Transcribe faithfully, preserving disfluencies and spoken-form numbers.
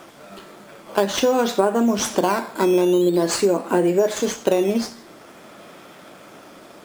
Això es va demostrar amb la nominació a diversos premis